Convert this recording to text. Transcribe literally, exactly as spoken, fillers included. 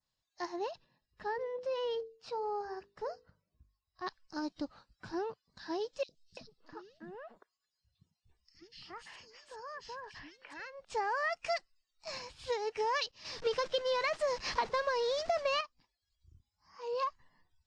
あれ完全懲悪あ、あと、かん、改善、か、んあ、そうそう、懲悪すごい見かけによらず、頭いいんだね。ありゃ、